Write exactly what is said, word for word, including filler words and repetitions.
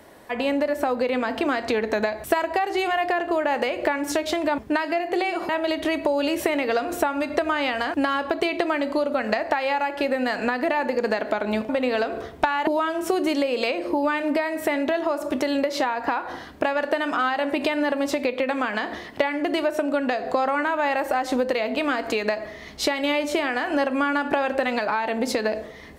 അടിയന്തര സൗകര്യമാക്കി മാറ്റിയെടുത്തത്. സർക്കാർ ജീവനക്കാർ കൂടാതെ കൺസ്ട്രക്ഷൻ നഗരത്തിലെ മിലിറ്ററി പോലീസ് സേനകളും സംയുക്തമായാണ് നാൽപ്പത്തിയെട്ട് മണിക്കൂർ കൊണ്ട് തയ്യാറാക്കിയതെന്ന് നഗരാധികൃതർ പറഞ്ഞു. കമ്പനികളും ഹുവാങ്സു ജില്ലയിലെ ഹുവാൻഗാങ് സെൻട്രൽ ഹോസ്പിറ്റലിന്റെ ശാഖ പ്രവർത്തനം ആരംഭിക്കാൻ നിർമ്മിച്ച കെട്ടിടമാണ് രണ്ട് ദിവസം കൊണ്ട് കൊറോണ വൈറസ് ആശുപത്രിയാക്കി മാറ്റിയത്. ശനിയാഴ്ചയാണ് നിർമ്മാണ പ്രവർത്തനങ്ങൾ ആരംഭിച്ചത്.